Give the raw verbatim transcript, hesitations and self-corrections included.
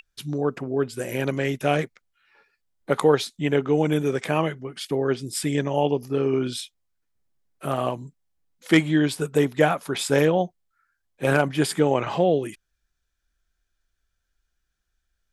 more towards the anime type. Of course, you know, going into the comic book stores and seeing all of those um, figures that they've got for sale. And I'm just going, holy